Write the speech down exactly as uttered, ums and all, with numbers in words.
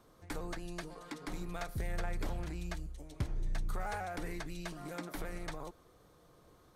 Codeine, be my fan like only. Cry baby, young flame,